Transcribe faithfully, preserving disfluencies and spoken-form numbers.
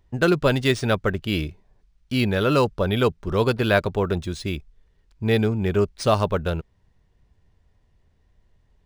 గంటలు పనిచేసినప్పటికీ ఈ నెలలో పనిలో పురోగతి లేకపోవడం చూసి నేను నిరుత్సాహపడ్డాను.